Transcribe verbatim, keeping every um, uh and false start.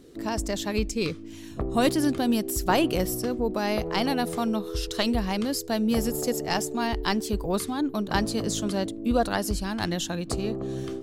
Podcast der Charité. Heute sind bei mir zwei Gäste, wobei einer davon noch streng geheim ist. Bei mir sitzt jetzt erstmal Antje Großmann und Antje ist schon seit über dreißig Jahren an der Charité